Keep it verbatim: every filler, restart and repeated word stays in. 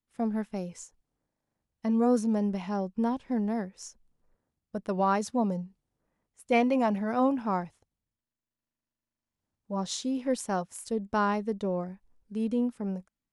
from her face, and Rosamond beheld not her nurse, but the wise woman, standing on her own hearth, while she herself stood by the door leading from the